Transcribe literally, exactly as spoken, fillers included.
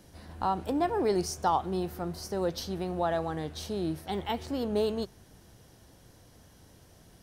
Um, it never really stopped me from still achieving what I want to achieve, and actually made me